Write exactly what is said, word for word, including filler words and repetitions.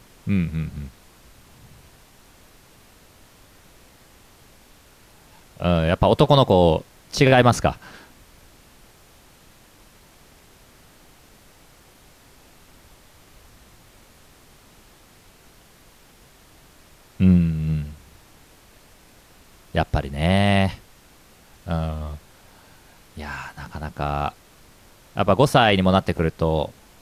うんうんうん。うん、やっぱ男の子違いますか？うんうん。やっぱりね。うん。いやー、なかなか、やっぱごさいにもなってくると、